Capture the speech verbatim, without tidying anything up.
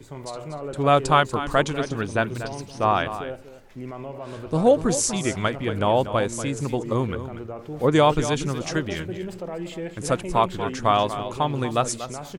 to allow time for prejudice and resentment to subside. The whole proceeding might be annulled by a seasonable omen, or the opposition of a tribune, and such popular trials were commonly less